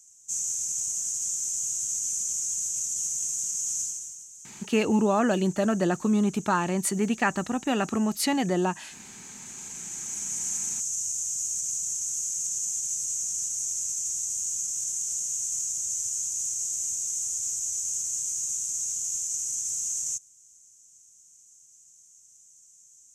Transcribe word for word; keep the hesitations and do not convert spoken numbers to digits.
Che un ruolo all'interno della Community Parents dedicata proprio alla promozione della